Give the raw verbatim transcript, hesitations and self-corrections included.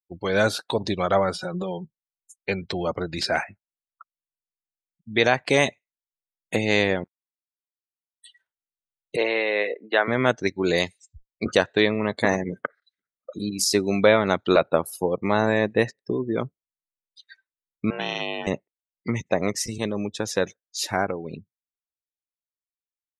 tú puedas continuar avanzando en tu aprendizaje. Vieras que eh, eh, ya me matriculé, ya estoy en una academia y según veo en la plataforma de, de estudio, me, me están exigiendo mucho hacer shadowing.